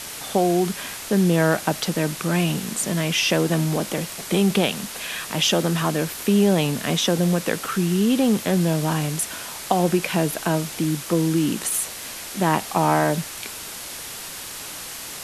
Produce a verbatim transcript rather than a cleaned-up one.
hold the mirror up to their brains and I show them what they're thinking. I show them how they're feeling. I show them what they're creating in their lives, all because of the beliefs that are